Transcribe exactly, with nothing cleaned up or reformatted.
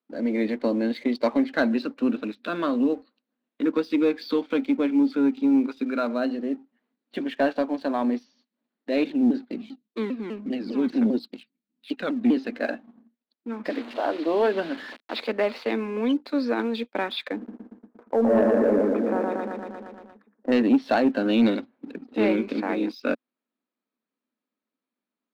da minha igreja, pelo menos, que eles tocam de cabeça tudo. Eu falei, você tá maluco? Eu não consigo, eu sofro aqui com as músicas aqui, não consigo gravar direito. Tipo, os caras tocam, sei lá, umas dez músicas, uhum. umas oito músicas. De cabeça, cara. Não. Cara, que tá doido. Acho que deve ser muitos anos de prática. Ou muito é... de prática. É, ensaio também, né? Deve ter é, ensaio. ensaio.